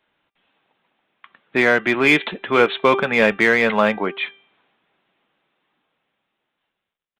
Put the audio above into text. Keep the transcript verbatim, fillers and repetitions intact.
They are believed to have spoken the Iberian language.